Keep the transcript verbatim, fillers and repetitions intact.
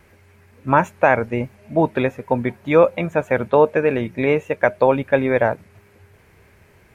Más tarde, Butler se convirtió en sacerdote de la Iglesia Católica Liberal.